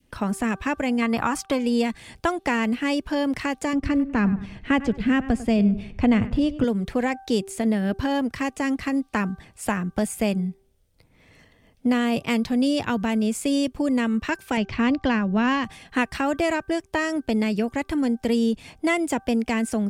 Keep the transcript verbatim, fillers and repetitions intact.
ของสหภาพแรงงานในออสเตรเลียต้องการให้เพิ่มค่าจ้างขั้นต่ำ ห้าจุดห้าเปอร์เซ็นต์ ขณะที่กลุ่มธุรกิจเสนอเพิ่มค่าจ้างขั้นต่ำ สามเปอร์เซ็นต์นายแอนโทนี อัลบานิซีผู้นำพรรคฝ่ายค้านกล่าวว่าหากเขาได้รับเลือกตั้งเป็นนายกรัฐมนตรีนั่นจะเป็นการส่ง